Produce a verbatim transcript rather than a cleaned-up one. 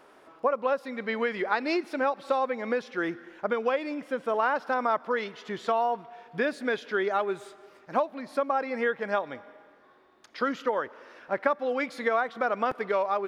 What a blessing to be with you. I need some help solving a mystery. I've been waiting since the last time I preached to solve this mystery. I was, and hopefully somebody in here can help me. True story. A couple of weeks ago, actually about a month ago, I was